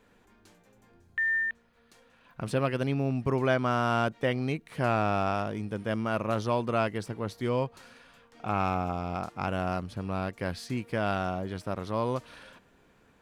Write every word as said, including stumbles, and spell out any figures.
Em sembla que tenim un problema tècnic. Uh, intentem resoldre aquesta qüestió. Uh, ara em sembla que sí que ja està resolt.